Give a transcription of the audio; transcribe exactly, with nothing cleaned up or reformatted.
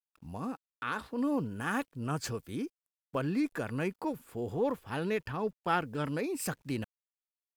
म आफ्नो नाक नछोपी पल्लिकरनईको फोहोर फाल्ने ठाउँ पार गर्नै सक्दिनँ।